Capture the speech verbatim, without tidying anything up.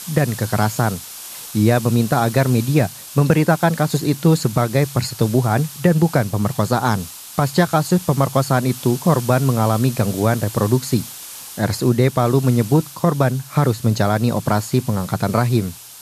dan kekerasan. Ia meminta agar media memberitakan kasus itu sebagai persetubuhan dan bukan pemerkosaan. Pasca kasus pemerkosaan itu, korban mengalami gangguan reproduksi. R S U D Palu menyebut korban harus menjalani operasi pengangkatan rahim.